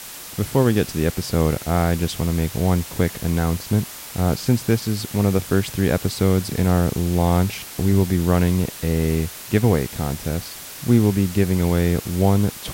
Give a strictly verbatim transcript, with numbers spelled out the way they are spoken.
Before we get to the episode, I just want to make one quick announcement. Uh, since this is one of the first three episodes in our launch, we will be running a giveaway contest. We will be giving away one